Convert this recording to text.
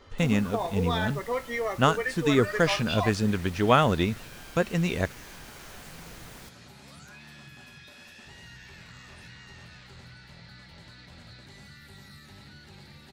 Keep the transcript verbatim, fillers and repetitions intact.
opinion of anyone, not to the oppression of his individuality, but in the ex